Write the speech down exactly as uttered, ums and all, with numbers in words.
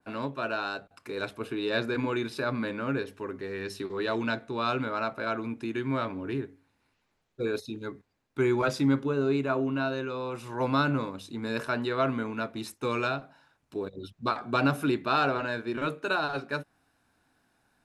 ¿no? Para que las posibilidades de morir sean menores, porque si voy a una actual me van a pegar un tiro y me voy a morir. Pero si me- pero igual si me puedo ir a una de los romanos y me dejan llevarme una pistola, pues va- van a flipar, van a decir, ostras, ¿qué